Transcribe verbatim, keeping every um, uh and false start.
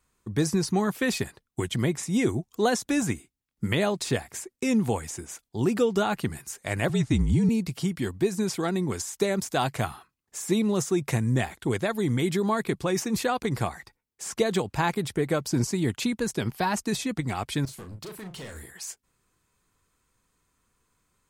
business more efficient, which makes you less busy. Mail checks, invoices, legal documents, and everything you need to keep your business running with Stamps dot com. Seamlessly connect with every major marketplace and shopping cart. Schedule package pickups and see your cheapest and fastest shipping options from different carriers.